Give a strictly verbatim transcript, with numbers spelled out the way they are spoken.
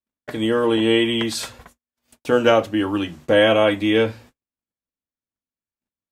in the early eighties. Turned out to be a really bad idea.